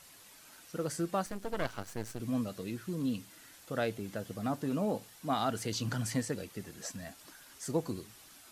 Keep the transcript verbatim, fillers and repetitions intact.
それが数パーセントぐらい発生するもんだというふうに捉えていただければなというのを、まあ、ある精神科の先生が言っててですね、すごく